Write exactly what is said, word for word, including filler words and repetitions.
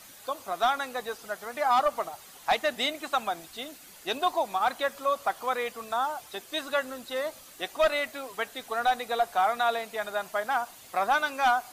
ప్రధానంగా చేస్తున్నటువంటి ఆరోపణ. అయితే దీనికి సంబంధించి ఎందుకు మార్కెట్లో తక్కువ రేటు ఉన్నా ఛత్తీస్గఢ్ నుంచే ఎక్కువ రేటు పెట్టి కొనడానికి గల కారణాలేంటి అనే దానిపైన ప్రధానంగా